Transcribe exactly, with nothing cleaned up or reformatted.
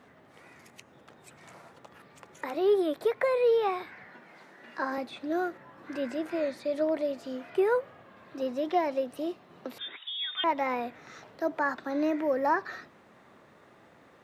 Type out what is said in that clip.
अरे ये क्या कर रही है? आज ना दीदी फिर से रो रही थी। क्यों? दीदी कह रही थी उसको आ रहा है, तो पापा ने बोला